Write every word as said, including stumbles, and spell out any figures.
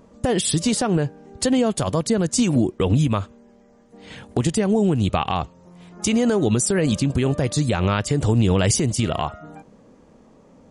但实际上呢，真的要找到这样的祭物容易吗？我就这样问问你吧啊！今天呢，我们虽然已经不用带只羊啊、千头牛来献祭了啊，